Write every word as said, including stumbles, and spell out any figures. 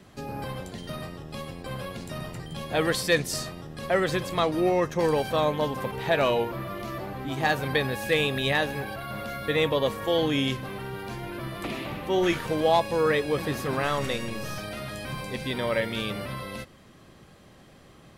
Ever since, ever since my war turtle fell in love with Geppetto, he hasn't been the same. He hasn't been able to fully, fully cooperate with his surroundings, if you know what I mean.